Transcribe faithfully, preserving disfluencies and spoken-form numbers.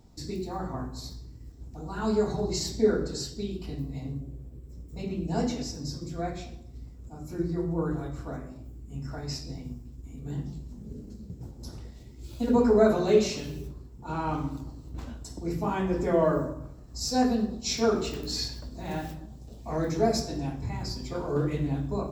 speak to our hearts. Allow your Holy Spirit to speak and, and maybe nudge us in some direction uh, through your word, I pray. In Christ's name, amen. In the book of Revelation, um, we find that there are seven churches that are addressed in that passage or, or in that book.